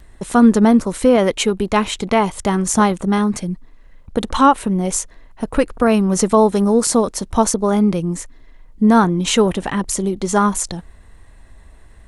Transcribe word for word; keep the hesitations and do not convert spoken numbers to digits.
the fundamental fear that she would be dashed to death down the side of the mountain. But apart from this, her quick brain was evolving all sorts of possible endings, none short of absolute disaster.